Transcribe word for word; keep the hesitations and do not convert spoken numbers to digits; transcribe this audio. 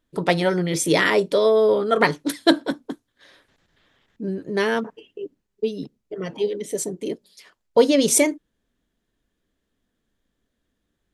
compañeros de la universidad y todo normal. N- Nada muy, muy llamativo en ese sentido. Oye, Vicente,